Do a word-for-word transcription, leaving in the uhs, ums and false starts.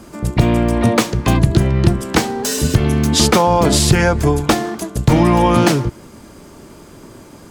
Står og ser på guldrøde